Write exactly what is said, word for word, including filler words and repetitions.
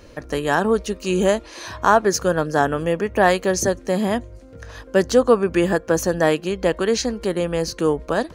तैयार हो चुकी है। आप इसको रमज़ानों में भी ट्राई कर सकते हैं, बच्चों को भी बेहद पसंद आएगी। डेकोरेशन के लिए मैं इसके ऊपर